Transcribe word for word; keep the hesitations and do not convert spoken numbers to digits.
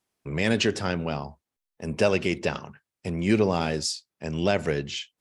manage your time well, and delegate down and utilize and leverage